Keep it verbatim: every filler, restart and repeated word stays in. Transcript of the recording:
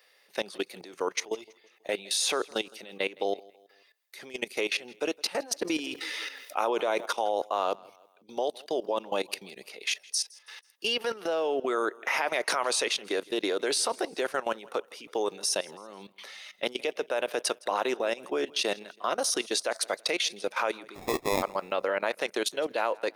things we can do virtually, and you certainly can enable communication, but it tends to be, I would I call uh, multiple one-way communications. Even though we're having a conversation via video, there's something different when you put people in the same room, and you get the benefits of body language and honestly just expectations of how you behave on one another. And I think there's no doubt that